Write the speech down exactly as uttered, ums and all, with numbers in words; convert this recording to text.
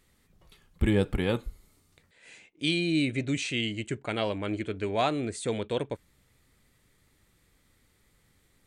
Привет, привет. И ведущий YouTube канала Маньюта Дэ Уан Сёма Торопов.